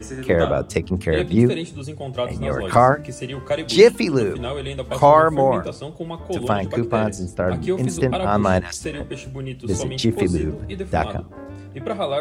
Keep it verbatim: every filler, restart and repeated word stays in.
care about taking care of you and your car. Jiffy Lube, car more. To find coupons and start an instant online estimate, visit jiffy lube dot com.